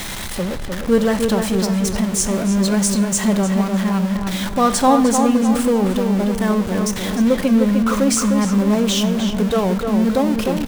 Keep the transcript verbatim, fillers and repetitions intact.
who had left off using his pencil and was resting his head on one hand, while Tom was leaning forward on both elbows and looking with increasing admiration at the dog and the donkey.